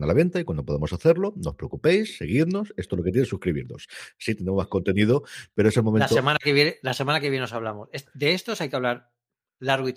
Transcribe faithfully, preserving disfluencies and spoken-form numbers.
a la venta y cuando podamos hacerlo, no os preocupéis, seguidnos, esto es lo que tiene, suscribirnos. Sí, tenemos más contenido, pero es el momento... La semana que viene, la semana que viene os hablamos. De estos hay que hablar largo y